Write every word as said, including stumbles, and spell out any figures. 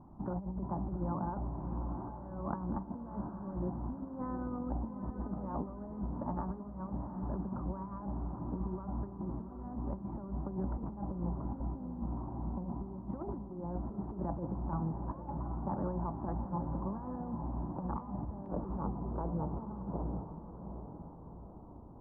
Go ahead and get that video up. So um, as you guys enjoy this video and figure out Lois and everyone else has a collab, we'd love for you to join us and show us where you're picking up in your teaching. And if you enjoy the video, please give it a big thumbs up. That really helps our channel to grow. And also, if you're not subscribed to my channel,